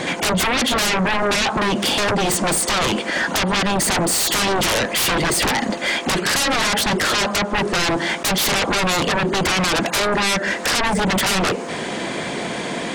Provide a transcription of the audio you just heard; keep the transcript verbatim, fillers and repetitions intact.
And George and I will not make Candy's mistake of letting some stranger shoot his friend. If Kyle actually caught up with them and shot Winnie, it would be done out of anger. Kyle's even trying to